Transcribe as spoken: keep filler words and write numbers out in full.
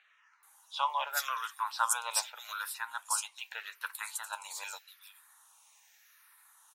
Son órganos responsables de la formulación de políticas y estrategias a nivel local.